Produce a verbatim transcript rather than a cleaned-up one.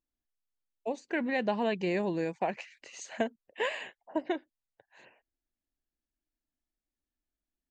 Oscar bile daha da gay oluyor fark ettiysen.